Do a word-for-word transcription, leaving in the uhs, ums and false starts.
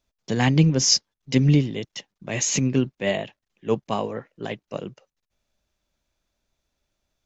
The landing was dimly lit by a single bare, low-power light bulb.